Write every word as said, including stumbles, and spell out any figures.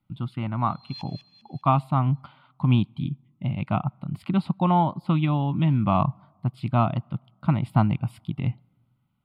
女性の、まあ、結構お母さんコミュニティ、えー、があったんですけど、そこの創業メンバーたちが、えっと、かなりスタンレーが好きで、